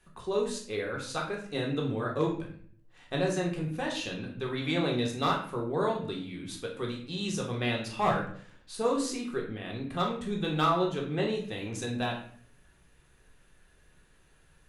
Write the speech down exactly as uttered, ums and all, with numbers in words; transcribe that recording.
Close air sucketh in the more open. And as in confession, the revealing is not for worldly use, but for the ease of a man's heart, so secret men come to the knowledge of many things in that